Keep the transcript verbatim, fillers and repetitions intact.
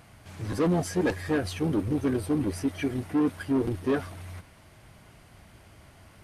Vous annoncez la création de nouvelles zones de sécurité prioritaires.